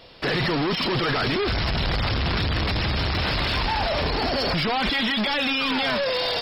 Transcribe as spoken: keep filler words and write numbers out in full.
Querem que eu lute contra a galinha? Jockey de galinha.